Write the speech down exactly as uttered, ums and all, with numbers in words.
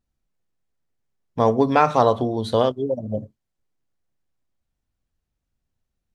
موجود معك على طول سواء جوه ولا بره.